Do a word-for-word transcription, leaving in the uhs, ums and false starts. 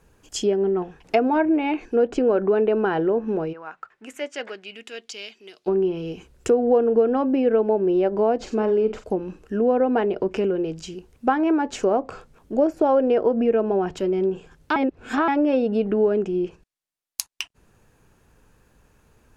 chieng'no. E morne noting'o duonde malo moywak. Gisechego ji duto te ne ong'eye. To wuon go nobiro momiye goch malit kuom luoro mane okelo ne ji. Bang'e machuok, Goswaw ne obiro mowachone ni, "An ang'eyi gi duondi."